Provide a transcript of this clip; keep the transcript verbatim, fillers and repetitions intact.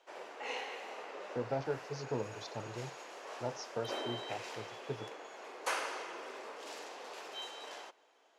For better physical understanding, let's first recap what the pivot is.